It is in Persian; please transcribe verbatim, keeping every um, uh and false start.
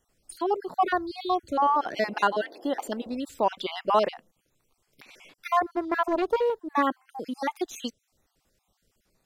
سوال میخورم میاد تا مواردی که اصلا میبینید فاجعه باره. تمام موارد ممنوعیت چیز